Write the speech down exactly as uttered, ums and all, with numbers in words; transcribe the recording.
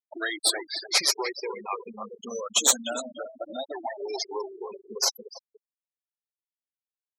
Great. She's right there knocking on the door. She's another, another one of those little